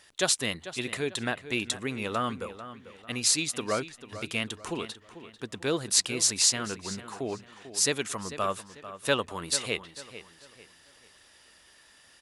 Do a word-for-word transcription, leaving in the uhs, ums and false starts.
Just then, it occurred to Map B to ring the alarm bell, and he seized the rope and began to pull it, but the bell had scarcely sounded when the cord, severed from above, fell upon his head.